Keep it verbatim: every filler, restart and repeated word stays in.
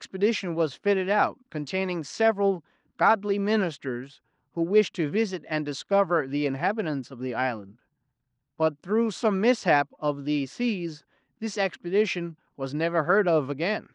expedition was fitted out, containing several godly ministers who wished to visit and discover the inhabitants of the island. But through some mishap of the seas, this expedition was never heard of again.